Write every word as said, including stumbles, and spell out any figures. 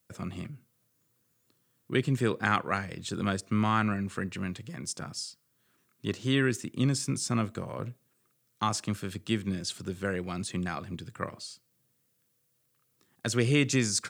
on him. We can feel outraged at the most minor infringement against us. Yet here is the innocent Son of God asking for forgiveness for the very ones who nailed him to the cross. As we hear Jesus